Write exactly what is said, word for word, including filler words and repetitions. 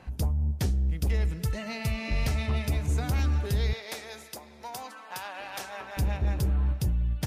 Keep giving thanks and praise Most High.